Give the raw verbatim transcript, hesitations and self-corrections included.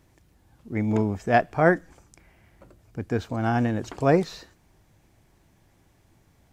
remove that part, put this one on in its place.